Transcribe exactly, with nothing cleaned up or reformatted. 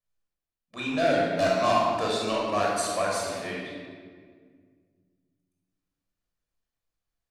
We know that Mark does not like spicy food.